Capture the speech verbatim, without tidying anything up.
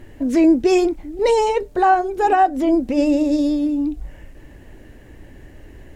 Jinping, ni plan ra Jinping.